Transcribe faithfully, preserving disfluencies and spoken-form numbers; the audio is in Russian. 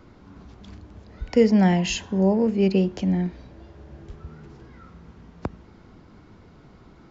ты знаешь вову верейкина